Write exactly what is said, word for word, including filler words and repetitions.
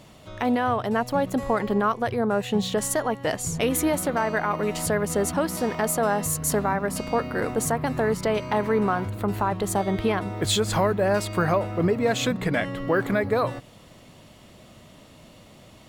I know, and that's why it's important to not let your emotions just sit like this. A C S Survivor Outreach Services hosts an S O S Survivor Support Group the second Thursday every month from five to seven p m It's just hard to ask for help, but maybe I should connect. Where can I go?